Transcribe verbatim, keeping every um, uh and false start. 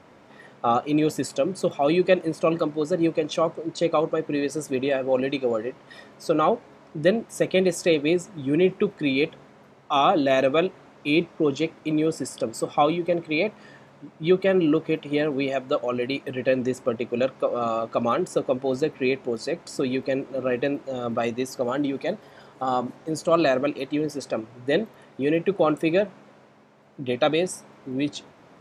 uh, in your system. So how you can install Composer, you can check check out my previous video. I have already covered it. So now then second step is you need to create a Laravel eight project in your system. So how you can create, you can look at here, we have the already written this particular uh, command. So Composer create project. So you can write in uh, by this command you can um, install Laravel eight in your system. Then you need to configure database, which